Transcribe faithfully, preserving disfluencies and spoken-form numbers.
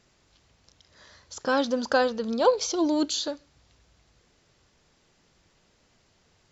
с каждым с каждым днем все лучше